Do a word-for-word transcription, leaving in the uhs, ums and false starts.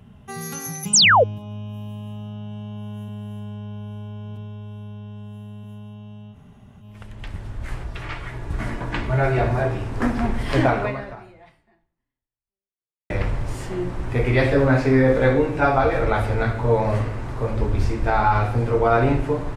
Buenos días, Mari. ¿Qué tal? ¿Cómo estás? Sí. Te quería hacer una serie de preguntas, ¿vale? Relacionadas con, con tu visita al Centro Guadalinfo.